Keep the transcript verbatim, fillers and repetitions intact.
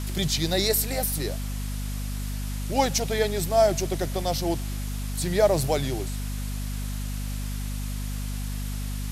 Причина есть следствие. Ой, что-то я не знаю, что-то как-то наша вот семья развалилась.